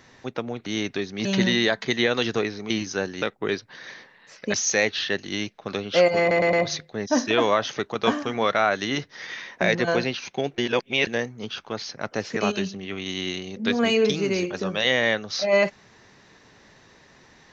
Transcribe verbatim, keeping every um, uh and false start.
Muita, muito. E dois mil, aquele, Sim, aquele ano de dois mil ali, da coisa. É sim. sete ali, quando a gente co- se É. conheceu, eu acho que foi quando eu fui morar ali. Aí depois a Aham. gente ficou um telhão, né? A gente ficou assim, até, sei lá, dois Sim. mil e Não lembro dois mil e quinze, mais ou direito. menos. É,